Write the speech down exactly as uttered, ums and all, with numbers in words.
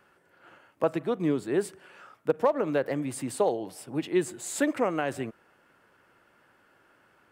But the good news is, the problem that M V C solves, which is synchronizing